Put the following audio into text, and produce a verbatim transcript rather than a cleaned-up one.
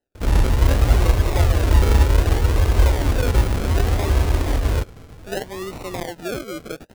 Revolution